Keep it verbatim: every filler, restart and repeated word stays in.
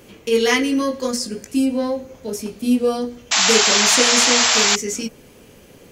el ánimo constructivo, positivo, de consenso que necesita.